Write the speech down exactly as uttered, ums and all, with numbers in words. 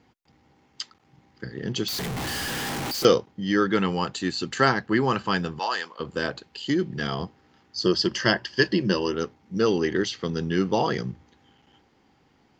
Very interesting. So you're going to want to subtract. We want to find the volume of that cube now. So subtract fifty milliliters from the new volume.